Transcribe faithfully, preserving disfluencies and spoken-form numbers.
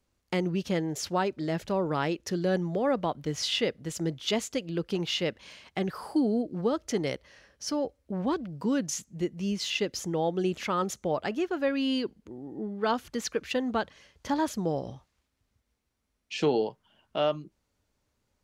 And we can swipe left or right to learn more about this ship, this majestic-looking ship, and who worked in it. So what goods did these ships normally transport? I gave a very rough description, but tell us more. Sure. Um,